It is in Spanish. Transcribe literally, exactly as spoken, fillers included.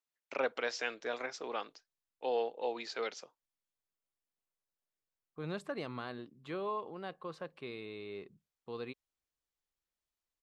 represente al restaurante o, o viceversa. Pues no estaría mal. Yo una cosa que podría